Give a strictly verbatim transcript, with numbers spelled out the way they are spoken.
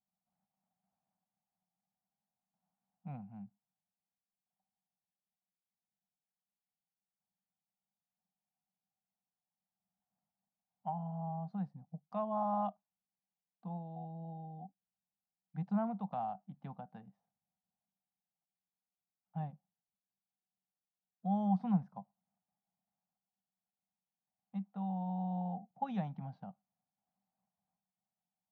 うんうん。ああ、そうですね。他は、と、ベトナムとか行って良かったです。はい。おお、そうなんですか。えっと、ホイアン行きました。